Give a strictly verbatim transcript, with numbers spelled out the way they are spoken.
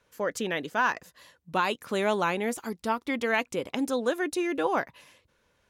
fourteen ninety-five. Byte clear aligners are doctor-directed and delivered to your door.